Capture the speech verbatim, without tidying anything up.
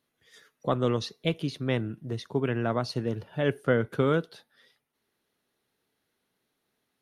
Cuando los X-Men descubren la base del Hellfire Cult,